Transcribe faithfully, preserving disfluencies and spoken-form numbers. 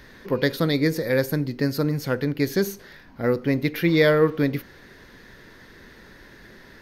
Protection against arrest and detention in certain cases, and twenty-three year or twenty